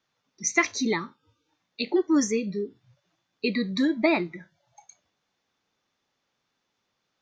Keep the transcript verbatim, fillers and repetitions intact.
de Starkilla est composé de et de deux beld.